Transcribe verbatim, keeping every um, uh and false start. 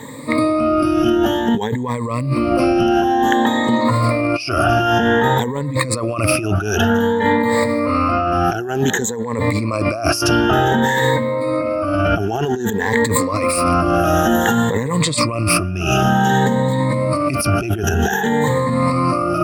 Why do I run? Sure. I run because I want to feel good. I run because I want to be my best. I want to live an active life. But I don't just run for me. It's bigger than that.